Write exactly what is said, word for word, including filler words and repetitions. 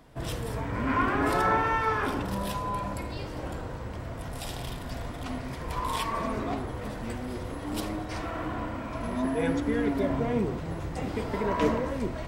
Damn scary, kept going. Kept picking up every leaf.